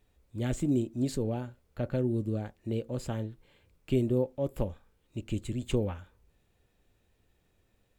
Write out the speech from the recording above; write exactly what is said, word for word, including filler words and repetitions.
Nyasi ni nyisowa kaka ruodhwa ne osand kendo otho nikech richowa.